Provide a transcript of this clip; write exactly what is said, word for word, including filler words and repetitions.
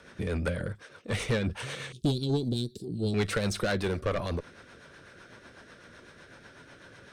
in there. And yeah, I went back when we transcribed it and put it on the